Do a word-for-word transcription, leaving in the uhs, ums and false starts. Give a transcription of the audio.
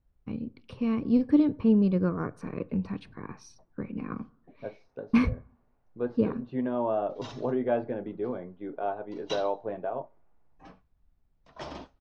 I can't, you couldn't pay me to go outside and touch grass right now. That's, that's fair. But yeah. do you know, uh, what are you guys going to be doing? Do you, uh, have you, is that all planned out?